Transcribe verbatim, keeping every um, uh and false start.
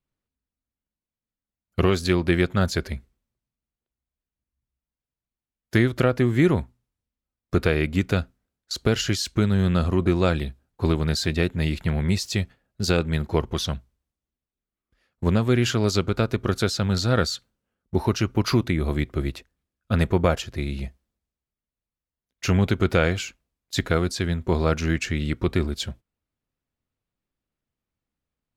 Розділ дев'ятнадцятий. «Ти втратив віру?» – питає Гіта, спершись спиною на груди Лалі, коли вони сидять на їхньому місці за адмінкорпусом. Вона вирішила запитати про це саме зараз, бо хоче почути його відповідь, а не побачити її. «Чому ти питаєш?» – цікавиться він, погладжуючи її потилицю.